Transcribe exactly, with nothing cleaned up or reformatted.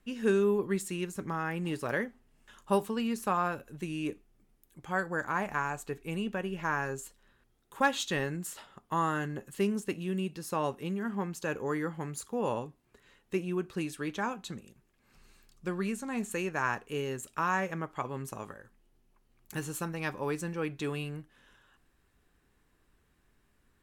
who receives my newsletter, hopefully you saw the part where I asked if anybody has questions on things that you need to solve in your homestead or your homeschool, that you would please reach out to me. The reason I say that is I am a problem solver. This is something I've always enjoyed doing.